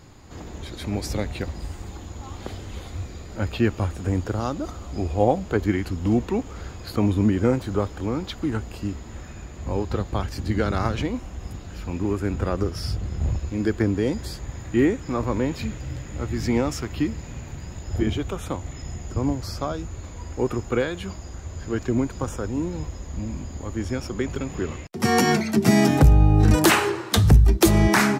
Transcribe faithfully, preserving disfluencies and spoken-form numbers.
Deixa eu te mostrar aqui, ó. Aqui é a parte da entrada, o hall, pé direito duplo. Estamos no Mirante do Atlântico e aqui a outra parte de garagem. São duas entradas independentes. E, novamente, a vizinhança aqui, vegetação. Então não sai outro prédio, você vai ter muito passarinho, uma vizinhança bem tranquila.